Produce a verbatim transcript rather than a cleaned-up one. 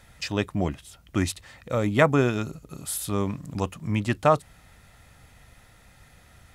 человек молится. То есть я бы с вот медитацией